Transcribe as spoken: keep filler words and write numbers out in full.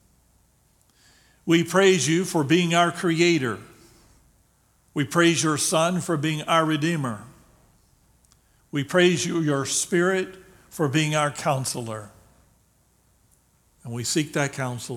We praise you for being our Creator. We praise your Son for being our Redeemer. We praise you, your Spirit, for being our Counselor. And we seek that counsel